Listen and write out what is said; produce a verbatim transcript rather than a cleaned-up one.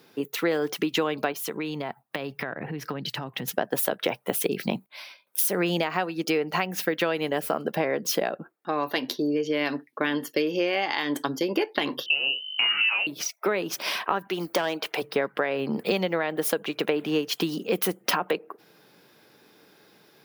thrilled to be joined by Serena Baker, who's going to talk to us about the subject this evening. Serena, how are you doing? Thanks for joining us on the Parents Show. Oh, thank you, Lydia. I'm grand to be here and I'm doing good, thank you. Great. I've been dying to pick your brain in and around the subject of A D H D. It's a topic